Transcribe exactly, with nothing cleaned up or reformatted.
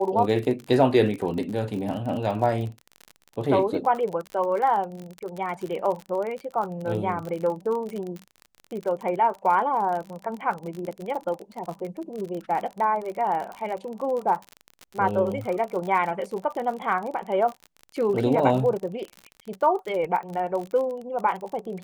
đúng không? Cái, cái, cái dòng tiền mình ổn định cơ thì mình hẵng, hẵng dám vay. Có thể tớ thì quan điểm của tớ là kiểu nhà chỉ để ở thôi chứ còn ừ. nhà mà để đầu tư thì thì tớ thấy là quá là căng thẳng, bởi vì là thứ nhất là tớ cũng chả có kiến thức gì về cả đất đai với cả hay là chung cư cả, mà ừ. tớ thì thấy là kiểu nhà nó sẽ xuống cấp theo năm tháng ấy, bạn thấy không? Trừ khi là bạn mua được cái vị thì tốt để bạn đầu tư, nhưng mà bạn cũng phải tìm